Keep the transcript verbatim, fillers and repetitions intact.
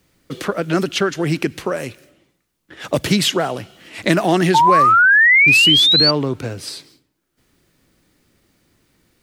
another church where he could pray, a peace rally. And on his way, he sees Fidel Lopez.